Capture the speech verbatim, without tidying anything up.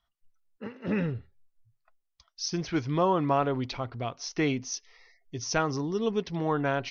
Since with Mo and Madhu we talk about states, it sounds a little bit more natural